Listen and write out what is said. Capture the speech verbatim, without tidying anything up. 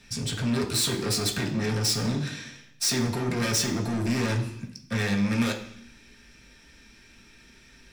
så komme ned og besøge os og spille med os, og mm. se hvor god du er, se hvor god vi er. Øh, men noget